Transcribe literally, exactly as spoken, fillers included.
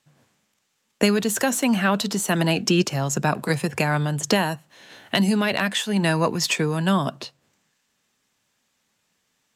They were discussing how to disseminate details about Griffith Garriman's death and who might actually know what was true or not.